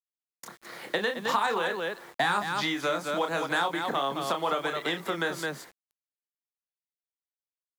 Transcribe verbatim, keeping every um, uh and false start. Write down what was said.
And then, and then Pilate, Pilate asked, asked Jesus what has what now become, become somewhat of an infamous